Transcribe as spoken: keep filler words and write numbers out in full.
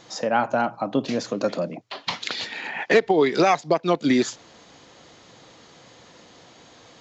serata a tutti gli ascoltatori. E poi, last but not least,